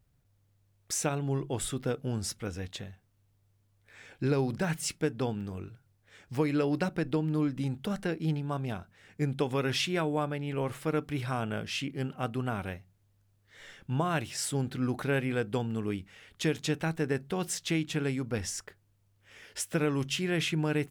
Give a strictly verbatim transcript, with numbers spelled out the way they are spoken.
Psalmul o sută unsprezece. Lăudați pe Domnul! Voi lăuda pe Domnul din toată inima mea, în tovărășia oamenilor fără prihană și în adunare. Mari sunt lucrările Domnului, cercetate de toți cei ce le iubesc. Strălucire și măreție